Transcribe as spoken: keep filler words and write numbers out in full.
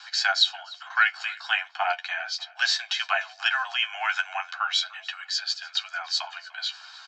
successful and critically acclaimed podcast listened to by literally more than one person into existence without solving the mystery.